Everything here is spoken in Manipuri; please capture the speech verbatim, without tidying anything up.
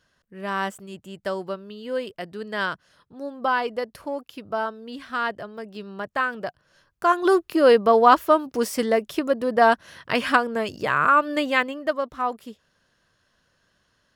ꯔꯥꯖꯅꯤꯇꯤ ꯇꯧꯕ ꯃꯤꯑꯣꯏ ꯑꯗꯨꯅ ꯃꯨꯝꯕꯥꯏꯗ ꯊꯣꯛꯈꯤꯕ ꯃꯤꯍꯥꯠ ꯑꯃꯒꯤ ꯃꯇꯥꯡꯗ ꯀꯥꯡꯂꯨꯞꯀꯤ ꯑꯣꯏꯕ ꯋꯥꯐꯝ ꯄꯨꯁꯤꯜꯂꯛꯈꯤꯕꯗꯨꯗ ꯑꯩꯍꯥꯛꯅ ꯌꯥꯝꯅ ꯌꯥꯅꯤꯡꯗꯕ ꯐꯥꯎꯈꯤ ꯫